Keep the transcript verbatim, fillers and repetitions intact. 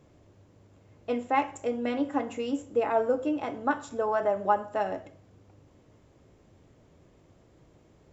in fact in many countries they are looking at much lower than one third